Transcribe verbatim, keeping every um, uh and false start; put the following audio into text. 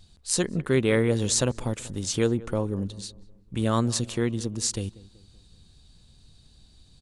Certain great areas are set apart for these yearly pilgrimages, beyond the securities of the state.